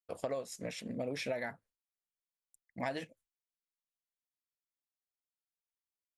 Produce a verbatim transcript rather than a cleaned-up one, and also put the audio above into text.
خلاص مش ملوش رجعة. ما حدش